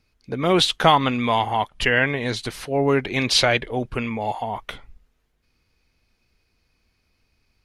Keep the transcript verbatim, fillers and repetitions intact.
The most common Mohawk turn is the forward inside open Mohawk.